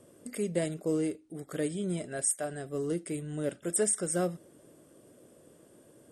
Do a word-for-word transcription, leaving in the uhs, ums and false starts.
Великий день, коли в Україні настане великий мир. Про це сказав